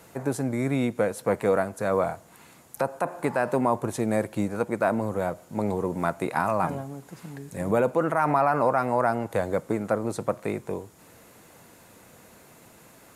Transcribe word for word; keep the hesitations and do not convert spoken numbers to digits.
Itu sendiri sebagai orang Jawa, tetap kita itu mau bersinergi, tetap kita menghormati alam. Alam itu sendiri. Ya, walaupun ramalan orang-orang dianggap pintar itu seperti itu.